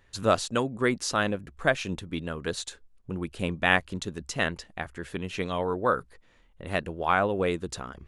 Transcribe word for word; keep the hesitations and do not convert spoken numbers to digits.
Thus, no great sign of depression to be noticed when we came back into the tent after finishing our work and had to while away the time.